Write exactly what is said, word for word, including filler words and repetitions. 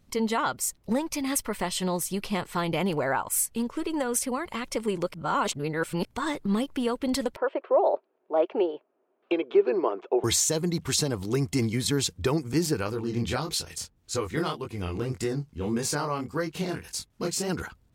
LinkedIn Jobs. LinkedIn has professionals you can't find anywhere else, including those who aren't actively looking but might be open to the perfect role, like me. In a given month, over seventy percent of LinkedIn users don't visit other leading job sites. So if you're not looking on LinkedIn, you'll miss out on great candidates like Sandra.